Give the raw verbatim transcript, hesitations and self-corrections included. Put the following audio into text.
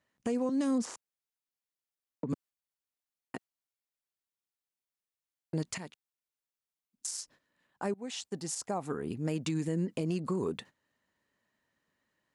they will know attachments. I wish the discovery may do them any good.